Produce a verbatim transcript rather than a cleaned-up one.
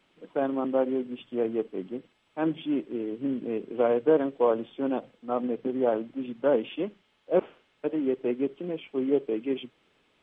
فرمانداری گشتیاری پیگی هم جی هم رایدارن کوalisyona nav material dijidaişi ev yetege tine şoye pege